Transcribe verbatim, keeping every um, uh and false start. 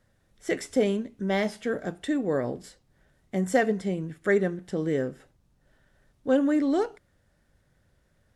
sixteen, master of two worlds, and seventeen, freedom to live. When we look